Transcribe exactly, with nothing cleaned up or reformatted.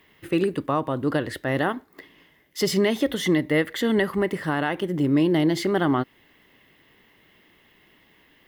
Φίλοι του Πάω Παντού, καλησπέρα. Σε συνέχεια των συνεντεύξεων έχουμε τη χαρά και την τιμή να είναι σήμερα μαζί